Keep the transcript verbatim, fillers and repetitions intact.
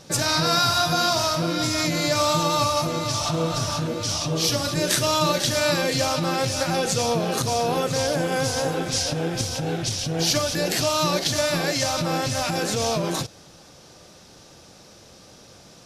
شده خاک یمن عزاخانه شده خاک یمن عزاخانه